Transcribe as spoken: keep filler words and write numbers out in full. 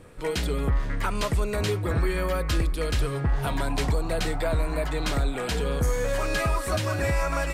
amafuna ndigwembuye wati toto amandikona dikalanga dimaloto